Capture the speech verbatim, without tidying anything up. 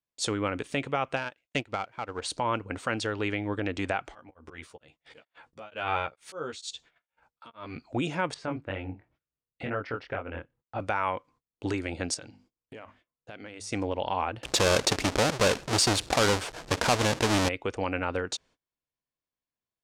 So we want to think about that, think about how to respond when friends are leaving. We're going to do that part more briefly. Yeah. But uh, first, um, we have something in our church covenant about leaving Hinson. Yeah. That may seem a little odd to, to people, but this is part of the covenant that we make with one another. It's